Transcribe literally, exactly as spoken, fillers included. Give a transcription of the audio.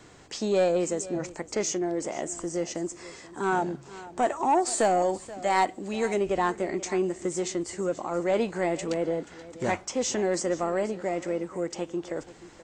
P As, as nurse practitioners, as physicians, um, but also that we are going to get out there and train the physicians who have already graduated, the yeah. practitioners that have already graduated who are taking care of